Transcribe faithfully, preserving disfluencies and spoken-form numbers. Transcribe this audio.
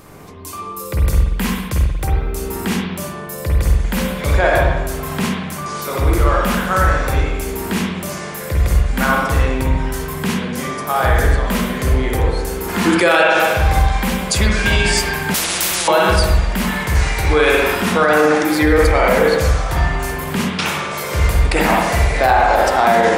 Okay, so we are currently mounting the new tires on the new wheels. We've got two-piece ones with Pirelli Zero tires. Look at how fat that tire